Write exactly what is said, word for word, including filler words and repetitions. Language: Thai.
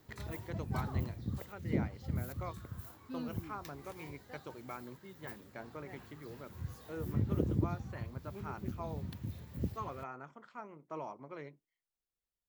กระจกบานหนึ่งอ่ะค่อนข้างจะใหญ่ใช่ไหมแล้วก็ตรงกันข้ามมันก็มีกระจกอีกบานหนึ่งที่ใหญ่เหมือนกันก็เลยคิดอยู่ว่าแบบเออมันก็รู้สึกว่าแสงมันจะผ่านเข้าตลอดเวลานะค่อนข้างตลอดมันก็เลย